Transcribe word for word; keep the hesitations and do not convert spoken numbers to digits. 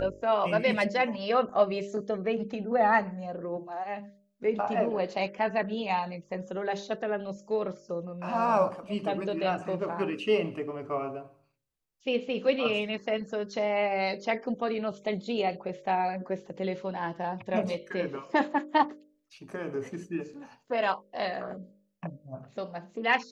Lo so, vabbè, ma Gianni, io ho vissuto ventidue anni a Roma, eh. Ah, ventidue, eh, cioè è casa mia, nel senso l'ho lasciata l'anno scorso, non, ah, ho non capito, tanto quindi là, sei tempo proprio fa. recente come cosa. Sì, sì, quindi nel senso c'è c'è anche un po' di nostalgia in questa, in questa telefonata tra me Ci e te. credo, ci credo, sì, sì. Però, eh, insomma, si lascia